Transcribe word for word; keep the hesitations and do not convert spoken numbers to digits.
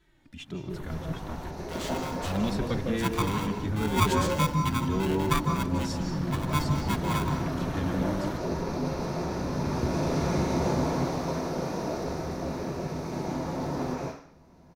Píš to, odskáčeš tak. A ono se pak děje, že tihle lidé jdou vlastní, vlastní,